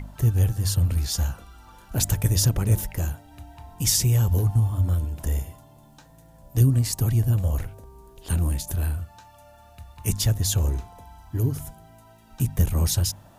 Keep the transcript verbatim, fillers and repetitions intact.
de verde sonrisa hasta que desaparezca y sea abono amante de una historia de amor, la nuestra, hecha de sol, luz y de rosas.